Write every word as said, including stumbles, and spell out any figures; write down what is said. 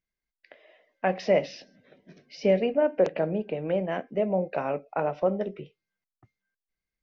Accés: s'hi arriba pel camí que mena de Montcalb a la Font del Pi.